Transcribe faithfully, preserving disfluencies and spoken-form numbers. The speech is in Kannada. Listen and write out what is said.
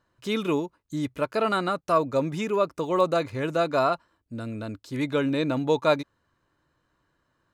ವಕೀಲ್ರು ಈ ಪ್ರಕರಣನ ತಾವ್ ಗಂಭೀರ್ವಾಗ್ ತಗೊಳೋದಾಗ್ ಹೇಳ್ದಾಗ ನಂಗ್ ನನ್ ಕಿವಿಗಳ್ನೇ ನಂಬೋಕಾಗ್ಲಿಲ್ಲ.